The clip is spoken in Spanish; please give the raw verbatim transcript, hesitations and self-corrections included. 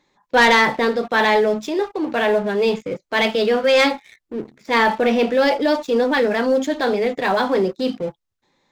para, tanto para los chinos como para los daneses, para que ellos vean, mm, o sea, por ejemplo, los chinos valoran mucho también el trabajo en equipo.